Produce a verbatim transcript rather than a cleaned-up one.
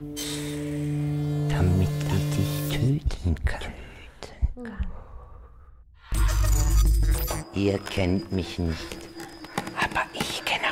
Damit ich dich töten kann. Töten kann. Ihr kennt mich nicht.